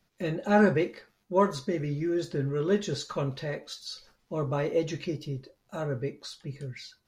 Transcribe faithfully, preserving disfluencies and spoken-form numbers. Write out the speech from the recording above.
In Arabic, words may be used in religious contexts or by educated Arabic speakers.